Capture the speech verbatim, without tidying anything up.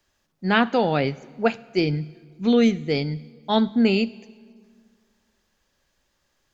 Nad oedd, wedyn, flwyddyn, ond nid